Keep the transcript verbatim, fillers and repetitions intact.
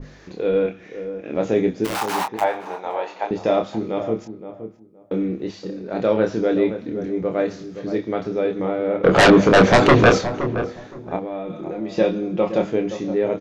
Äh, was ergibt Sinn, was ergibt keinen Sinn, aber ich kann dich da absolut nachvollziehen. Ähm, ich hatte auch erst überlegt, im Bereich Physik, Mathe, sag ich mal, rein vielleicht fachlich was, aber habe mich ja dann doch dafür entschieden, Lehrer